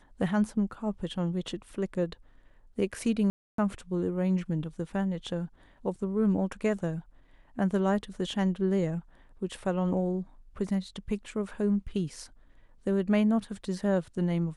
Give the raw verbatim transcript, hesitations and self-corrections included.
the handsome carpet on which it flickered, the exceeding comfortable arrangement of the furniture, of the room altogether, and the light of the chandelier, which fell on all, presented a picture of home peace, though it may not have deserved the name of